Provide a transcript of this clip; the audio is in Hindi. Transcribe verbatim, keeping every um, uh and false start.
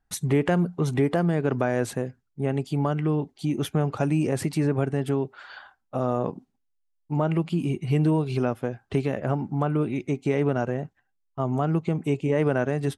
उस डेटा में उस डेटा में अगर बायस है, यानी कि मान लो कि उसमें हम खाली ऐसी चीजें भरते हैं जो आ, मान लो कि हिंदुओं के खिलाफ है, ठीक है, हम मान लो ए- एक एआई बना रहे हैं। हाँ, मान लो कि हम एक एआई बना रहे हैं जिस